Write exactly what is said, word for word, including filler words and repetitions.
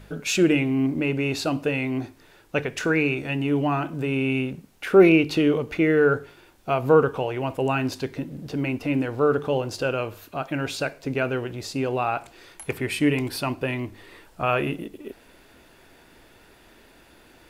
Shooting maybe something like a tree, and you want the tree to appear uh, vertical. You want the lines to, to maintain their vertical instead of uh, intersect together, what you see a lot if you're shooting something. Uh,